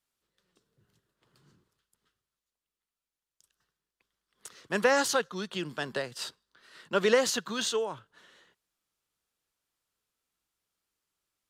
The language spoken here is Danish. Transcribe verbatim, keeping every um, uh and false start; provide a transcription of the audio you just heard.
Men hvad er så et gudgivet mandat? Når vi læser Guds ord,